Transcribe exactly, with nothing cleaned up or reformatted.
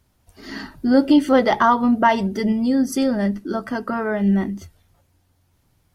Looking for the album by the New Zealand local government.